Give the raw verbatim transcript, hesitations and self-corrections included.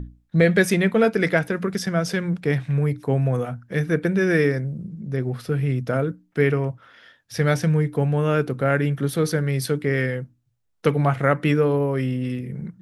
Me empeciné con la Telecaster porque se me hace que es muy cómoda. Es, depende de, de gustos y tal, pero se me hace muy cómoda de tocar. Incluso se me hizo que toco más rápido y